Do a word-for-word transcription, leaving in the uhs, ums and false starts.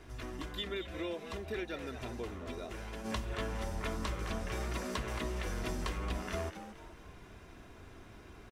입김을 불어 형태를 잡는 방법입니다.